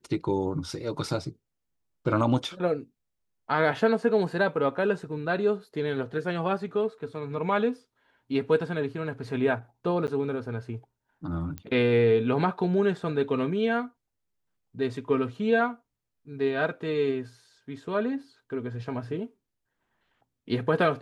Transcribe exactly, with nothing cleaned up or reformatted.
eléctrico, no sé, o cosas así, pero no mucho. Claro, allá no sé cómo será, pero acá los secundarios tienen los tres años básicos, que son los normales, y después te hacen elegir una especialidad. Todos los secundarios son así. Ah, Eh, los más comunes son de economía, de psicología, de artes visuales, creo que se llama así. Y después están los